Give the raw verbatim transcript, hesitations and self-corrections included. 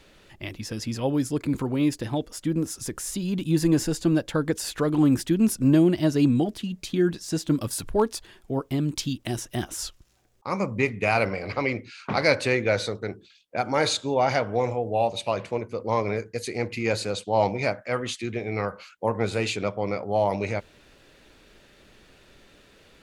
And he says he's always looking for ways to help students succeed using a system that targets struggling students known as a multi-tiered system of supports, or M T S S. I'm a big data man. I mean, I got to tell you guys something. At my school, I have one whole wall that's probably twenty foot long, and it's an M T S S wall. And we have every student in our organization up on that wall, and we have